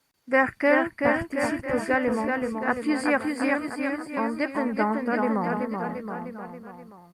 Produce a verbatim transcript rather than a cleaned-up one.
Berker participe également à plusieurs films indépendants allemands.